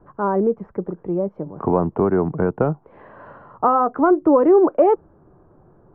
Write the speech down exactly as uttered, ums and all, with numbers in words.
а, альметьевское предприятие ВОС. Кванториум это? А, Кванториум это